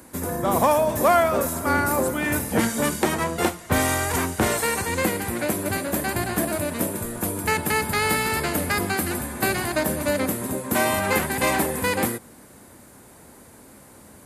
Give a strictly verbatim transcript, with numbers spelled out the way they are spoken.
The whole world smiles with you.